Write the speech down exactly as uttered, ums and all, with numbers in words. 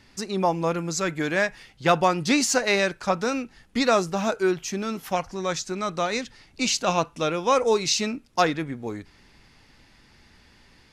İmamlarımıza göre yabancıysa eğer kadın biraz daha ölçünün farklılaştığına dair içtihatları var. O işin ayrı bir boyutu.